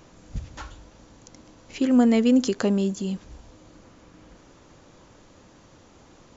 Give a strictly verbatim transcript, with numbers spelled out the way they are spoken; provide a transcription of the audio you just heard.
фильмы новинки комедии